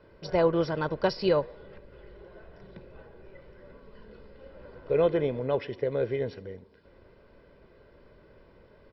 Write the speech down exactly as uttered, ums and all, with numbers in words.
d'euros en educació. Que no tenim un nou sistema de finançament.